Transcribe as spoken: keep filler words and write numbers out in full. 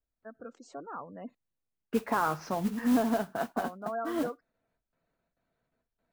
profissional, né? Picasso. Não, não é o meu